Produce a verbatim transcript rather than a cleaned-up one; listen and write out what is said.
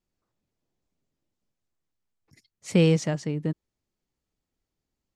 Sí, es así. te-